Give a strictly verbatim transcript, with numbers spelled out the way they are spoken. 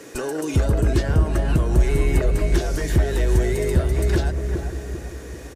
Low, yeah, but now I'm on my way up. I've been feeling way up.